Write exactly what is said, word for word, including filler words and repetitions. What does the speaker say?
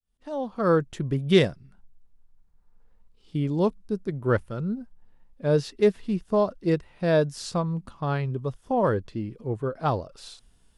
Tell her to begin." He looked at the griffin as if he thought it had some kind of authority over Alice.